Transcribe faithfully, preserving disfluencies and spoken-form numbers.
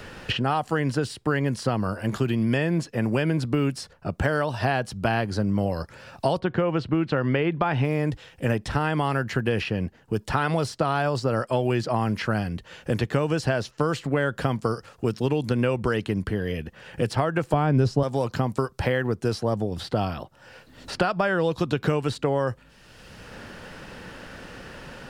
Offerings this spring and summer, including men's and women's boots, apparel, hats, bags, and more. Altacovis boots are made by hand in a time-honored tradition with timeless styles that are always on trend. And Tecovas has first wear comfort with little to no break-in period. It's hard to find this level of comfort paired with this level of style. Stop by your local Tecovas store